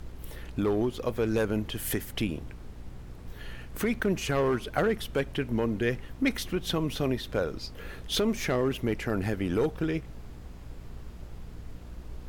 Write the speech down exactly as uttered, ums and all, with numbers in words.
lows of eleven to fifteen. Frequent showers are expected Monday, mixed with some sunny spells. Some showers may turn heavy locally,